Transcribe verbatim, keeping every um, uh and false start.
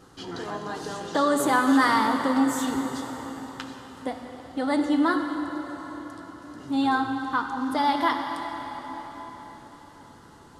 都想买东西。对，有问题吗？没有。好，我们再来看。